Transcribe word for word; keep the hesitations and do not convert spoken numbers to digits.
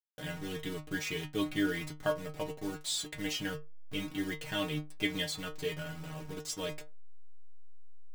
and I really do appreciate it. Bill Geary, Department of Public Works Commissioner in Erie County, giving us an update on uh, what it's like